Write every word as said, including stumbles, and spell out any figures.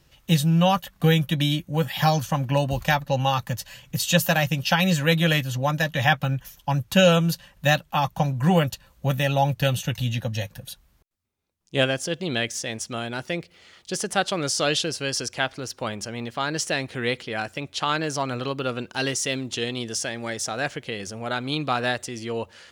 is not going to be withheld from global capital markets. It's just that I think Chinese regulators want that to happen on terms that are congruent with their long-term strategic objectives. Yeah, that certainly makes sense, Mo. And I think just to touch on the socialist versus capitalist point, I mean, if I understand correctly, I think China is on a little bit of an L S M journey the same way South Africa is. And what I mean by that is your